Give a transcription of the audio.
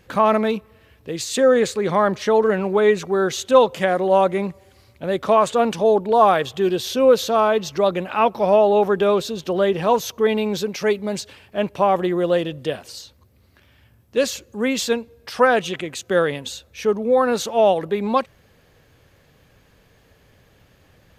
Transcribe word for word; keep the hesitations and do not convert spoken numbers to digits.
economy. They seriously harm children in ways we're still cataloging, and they cost untold lives due to suicides, drug and alcohol overdoses, delayed health screenings and treatments, and poverty-related deaths. This recent tragic experience should warn us all to be much